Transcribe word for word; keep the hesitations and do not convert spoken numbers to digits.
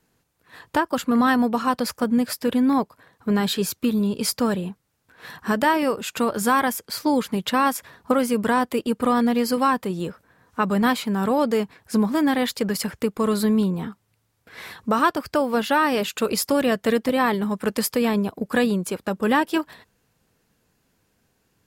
Також ми маємо багато складних сторінок в нашій спільній історії. Гадаю, що зараз слушний час розібрати і проаналізувати їх, аби наші народи змогли нарешті досягти порозуміння. Багато хто вважає, що історія територіального протистояння українців та поляків